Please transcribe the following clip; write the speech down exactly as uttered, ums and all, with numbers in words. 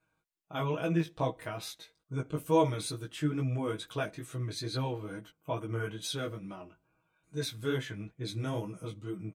I will end this podcast with a performance of the tune and words collected from Missus Overhead for The Murdered Servant Man. This version is known as Bruton